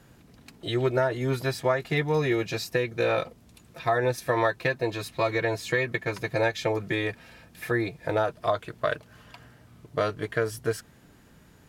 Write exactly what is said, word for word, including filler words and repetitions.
you would not use this Y cable. You would just take the harness from our kit and just plug it in straight, because the connection would be free and not occupied. But because this